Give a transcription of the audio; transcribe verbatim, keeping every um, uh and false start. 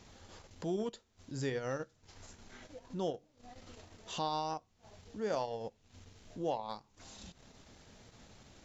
but there no ha real wa